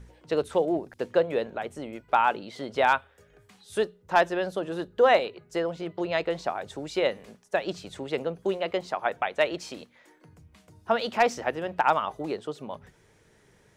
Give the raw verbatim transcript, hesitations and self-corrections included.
这个错误的根源来自于巴黎世家。所以他在这边说，就是对这些东西不应该跟小孩出现在一起出现，跟不应该跟小孩摆在一起。他们一开始还这边打马虎眼，说什么